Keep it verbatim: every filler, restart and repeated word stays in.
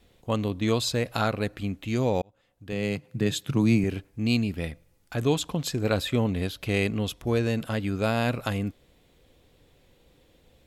cuando Dios se arrepintió de destruir Nínive. Hay dos consideraciones que nos pueden ayudar a entender